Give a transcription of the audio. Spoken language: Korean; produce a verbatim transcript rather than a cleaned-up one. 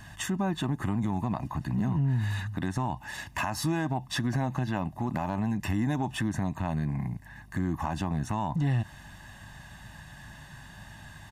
출발점이 그런 경우가 많거든요. 음. 그래서 다수의 법칙을 생각하지 않고 나라는 개인의 법칙을 생각하는 그 과정에서 예.